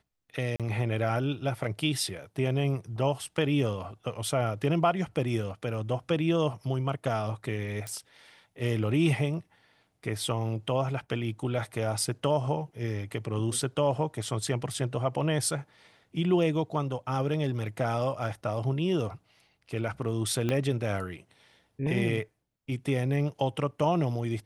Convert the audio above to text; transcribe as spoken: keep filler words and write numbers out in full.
en general la franquicia, tienen dos periodos, o sea, tienen varios periodos, pero dos periodos muy marcados, que es el origen, que son todas las películas que hace Toho, eh, que produce Toho, que son cien por ciento japonesas, y luego cuando abren el mercado a Estados Unidos, que las produce Legendary. Mm. Eh, y tienen otro tono muy distinto.